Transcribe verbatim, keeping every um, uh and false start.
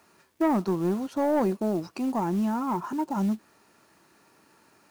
야, 너 왜 웃어? 이거 웃긴 거 아니야. 하나도 안 웃...